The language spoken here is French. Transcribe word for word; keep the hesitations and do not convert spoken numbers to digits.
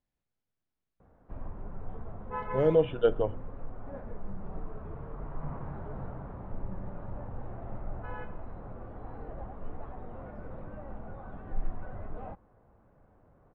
Ouais, non, je suis d'accord.